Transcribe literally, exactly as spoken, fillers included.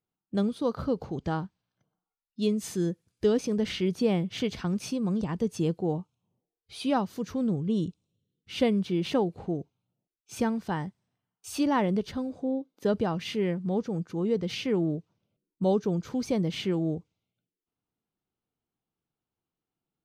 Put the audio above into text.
能做刻苦的，因此德行的实践是长期萌芽的结果，需要付出努力，甚至受苦。相反，希腊人的称呼则表示某种卓越的事物，某种出现的事物。